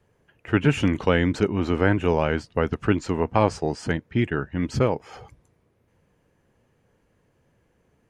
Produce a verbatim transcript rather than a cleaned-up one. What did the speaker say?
Tradition claims it was evangelized by the Prince of Apostles Saint Peter himself.